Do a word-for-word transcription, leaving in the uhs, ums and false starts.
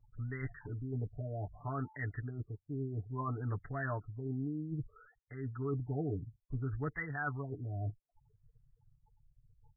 to make and be in the playoff hunt and to make a serious run in the playoffs. They need a good goalie because what they have right now